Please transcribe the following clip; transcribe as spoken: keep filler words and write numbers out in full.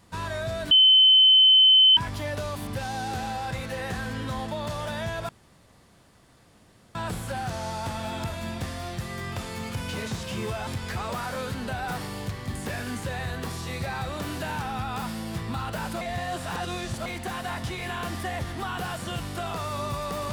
変わるんだ全然違うんだまだとりあえずいただきなんてまだずっと